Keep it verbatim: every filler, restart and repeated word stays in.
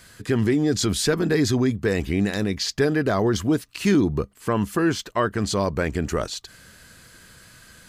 The convenience of seven days a week banking and extended hours with Cube from First Arkansas Bank and Trust.